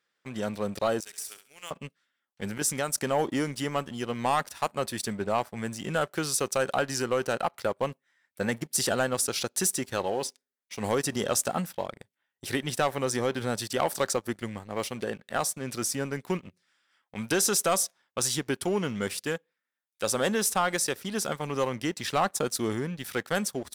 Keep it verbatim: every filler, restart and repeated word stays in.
die anderen drei, sechs, zwölf Monaten. Wenn sie wissen ganz genau, irgendjemand in ihrem Markt hat natürlich den Bedarf und wenn sie innerhalb kürzester Zeit all diese Leute halt abklappern, dann ergibt sich allein aus der Statistik heraus schon heute die erste Anfrage. Ich rede nicht davon, dass sie heute natürlich die Auftragsabwicklung machen, aber schon den ersten interessierenden Kunden. Und das ist das, was ich hier betonen möchte, dass am Ende des Tages ja vieles einfach nur darum geht, die Schlagzahl zu erhöhen, die Frequenz hochzuhalten,